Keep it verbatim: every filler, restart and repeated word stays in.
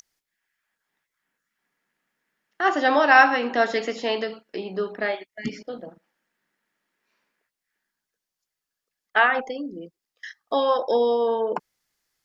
Ah, você já morava, então achei que você tinha ido, ido pra aí pra estudar. Ah, entendi. Ô, ô,